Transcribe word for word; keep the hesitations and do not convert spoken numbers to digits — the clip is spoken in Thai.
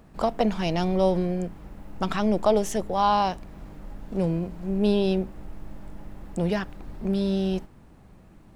ก็เป็นหอยนางรมบางครั้งหนูก็รู้สึกว่าหนูมีหนูอยากมี